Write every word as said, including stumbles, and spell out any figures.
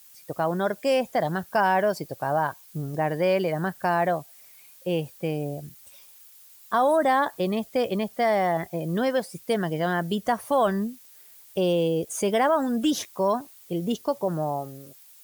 Si tocaba una orquesta era más caro, si tocaba Gardel era más caro. Este, ahora, en este, en este eh, nuevo sistema que se llama Vitaphone, eh, se graba un disco, el disco como,